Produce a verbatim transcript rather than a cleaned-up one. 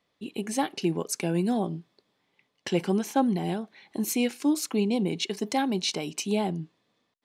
exactly what's going on. Click on the thumbnail and see a full screen image of the damaged A T M.